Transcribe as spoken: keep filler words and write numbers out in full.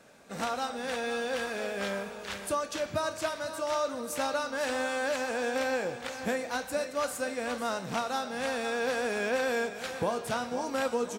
حرمه تا که پرچم تو رو سرمه، هیئتت واسه من حرمه با تموم وجود